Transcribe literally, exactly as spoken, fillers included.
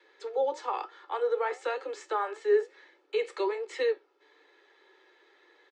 water under the right circumstances, it's going to